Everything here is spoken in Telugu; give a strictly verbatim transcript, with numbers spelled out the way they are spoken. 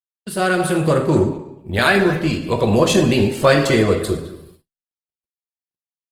సారాంశం కొరకు న్యాయమూర్తి ఒక మోషన్ని ఫైల్ చేయవచ్చు.